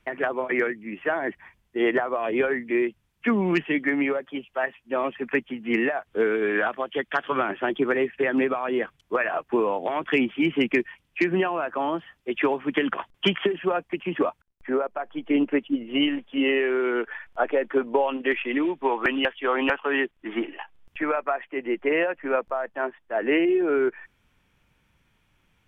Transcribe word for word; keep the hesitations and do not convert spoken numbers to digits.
avec la variole du singe et la variole de tous ces guémiois qui se passent dans ce petit île-là. Euh, à partir de quatre-vingt-cinq, il fallait fermer les barrières. Voilà, pour rentrer ici, c'est que tu venais en vacances et tu refoutais le camp. Qui que ce soit que tu sois. Tu ne vas pas quitter une petite île qui est euh, à quelques bornes de chez nous pour venir sur une autre île. Tu ne vas pas acheter des terres, tu ne vas pas t'installer. Euh,